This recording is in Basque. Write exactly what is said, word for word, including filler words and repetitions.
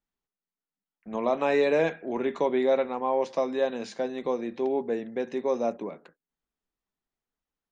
Nolanahi ere, urriko bigarren hamabostaldian eskainiko ditugu behin betiko datuak.